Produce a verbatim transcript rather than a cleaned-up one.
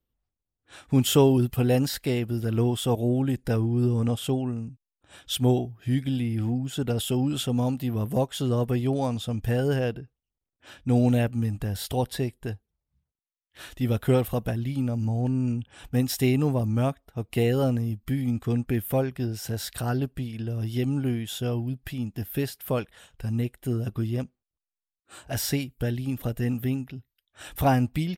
Hun så ud på landskabet, der lå så roligt derude under solen. Små, hyggelige huse, der så ud, som om de var vokset op af jorden som paddehatte. Nogle af dem endda stråtægte. De var kørt fra Berlin om morgenen, mens det endnu var mørkt, og gaderne i byen kun befolkedes af skraldebiler og hjemløse og udpinte festfolk, der nægtede at gå hjem. At se Berlin fra den vinkel, fra en bil